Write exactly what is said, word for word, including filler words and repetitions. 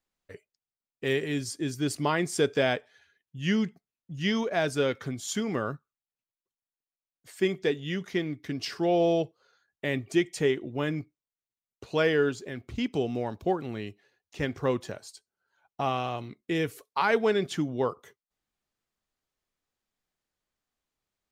is, is this mindset that you, you as a consumer think that you can control and dictate when players and people, more importantly, can protest. Um, if I went into work